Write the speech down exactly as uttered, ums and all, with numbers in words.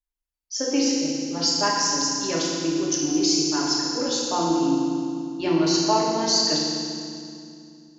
Satisfet les taxes i els tributs municipals que corresponguin i en les formes que